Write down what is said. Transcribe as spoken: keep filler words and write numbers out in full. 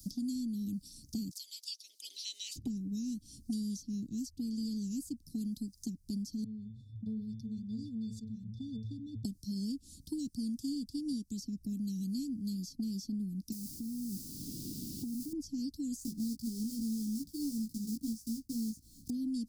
ที่แน่นอนแต่เจ้าหน้าที่ของกลุ่มฮามาสกล่าวว่ามีชาวออสเตรเลียหลายสิบคนถูกจับเป็นชลโดยขณะนี้อยู่ในสถานที่ที่ไม่เปิดเผยทั่วพื้นที่ที่มีประชากรหนาแน่นในในฉนวนกาซาการที่ใช้โทรศัพท์มือถือในโรงเรียนมัธยมของรัฐนิวเซาท์เวลส์เริ่มมี